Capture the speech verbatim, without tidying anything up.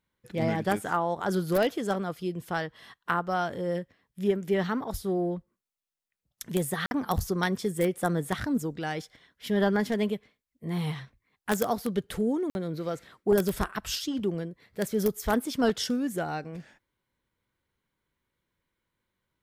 Ja, ja, das ist. Auch. Also solche Sachen auf jeden Fall. Aber äh, wir, wir haben auch so, wir sagen auch so manche seltsame Sachen so gleich. Ich mir dann manchmal denke, naja, also auch so Betonungen und sowas oder so Verabschiedungen, dass wir so zwanzig Mal Tschö sagen.